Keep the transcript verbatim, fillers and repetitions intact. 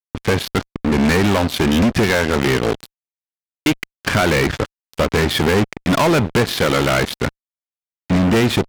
gevestigd in de Nederlandse literaire wereld. Ik ga leven staat deze week in alle bestsellerlijsten. En in deze